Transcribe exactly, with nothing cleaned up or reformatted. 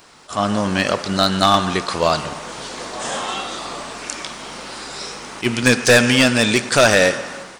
खानों में अपना नाम लिखवा लो। इब्न तैमिया ने लिखा है